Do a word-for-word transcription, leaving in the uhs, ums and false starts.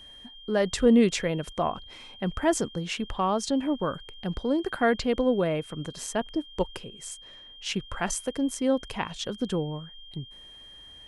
led to a new train of thought, and presently she paused in her work, and pulling the card table away from the deceptive bookcase, she pressed the concealed catch of the door and